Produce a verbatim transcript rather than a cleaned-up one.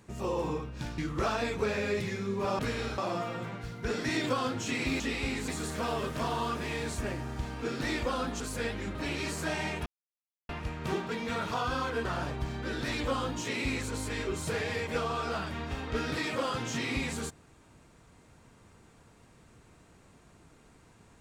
For you right where you are, believe on Jesus, call upon his name. Believe on Jesus and you be saved. Open your heart tonight. Believe on Jesus, he will save your life. Believe on Jesus.